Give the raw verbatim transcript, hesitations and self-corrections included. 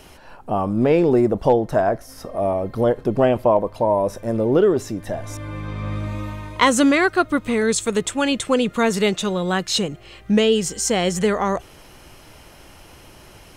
Uh, mainly the poll tax, uh, the grandfather clause, and the literacy test. As America prepares for the twenty twenty presidential election, Mays says there are